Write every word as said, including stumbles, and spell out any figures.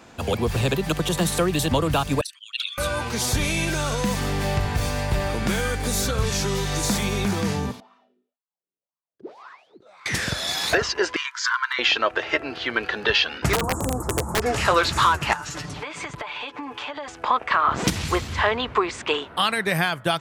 Void where prohibited. No purchase necessary. Visit moto dot U S. Casino, America Social Casino. This is the examination of the hidden human condition. You're listening to the Hidden Killers Podcast. This is the Hidden Killers Podcast with Tony Bruschi. Honored to have Doctor